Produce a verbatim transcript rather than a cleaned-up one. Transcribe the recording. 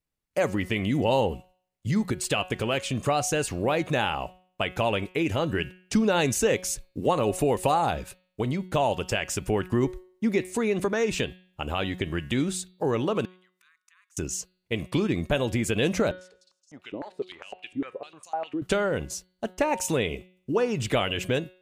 everything you own. You could stop the collection process right now by calling eight hundred, two nine six, one oh four five. When you call the tax support group, you get free information on how you can reduce or eliminate your back taxes, including penalties and interest. You can also be helped if you have unfiled returns, a tax lien, wage garnishment,